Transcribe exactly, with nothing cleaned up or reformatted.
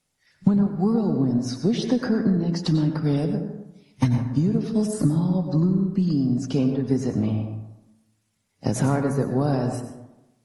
When a whirlwind swished the curtain next to my crib, and the beautiful small blue beings came to visit me. As hard as it was,